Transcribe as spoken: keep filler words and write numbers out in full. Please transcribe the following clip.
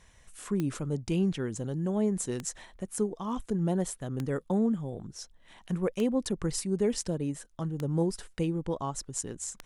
free from the dangers and annoyances that so often menace them in their own homes, and were able to pursue their studies under the most favorable auspices.